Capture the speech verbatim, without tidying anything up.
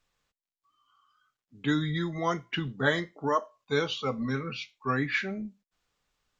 Do you want to bankrupt this administration?